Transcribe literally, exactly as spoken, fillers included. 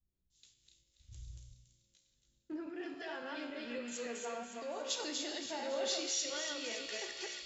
Ну, братан, я люблю, сказал то, что еще хороший человек.